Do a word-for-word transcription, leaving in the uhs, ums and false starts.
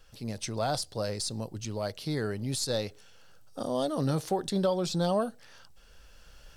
looking at your last place and what would you like here? And you say, oh, I don't know, fourteen dollars an hour.